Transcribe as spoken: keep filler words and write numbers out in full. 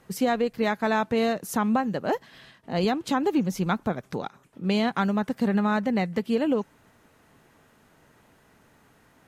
රුසියාවේ ක්‍රියාකලාපය සම්බන්ධව යම් ඡන්ද විමසීමක් පැවැත්වුවා. මෙය අනුමත කරනවාද නැද්ද කියලා ලෝක